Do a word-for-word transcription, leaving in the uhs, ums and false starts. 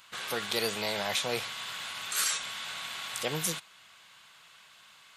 forget his name actually. Give him to